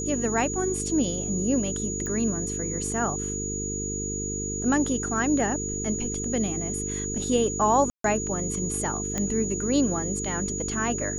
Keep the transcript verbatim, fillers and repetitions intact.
Give the ripe ones to me, and you may keep the green ones for yourself." The monkey climbed up and picked the bananas, but he ate all the ripe ones himself and threw the green ones down to the tiger.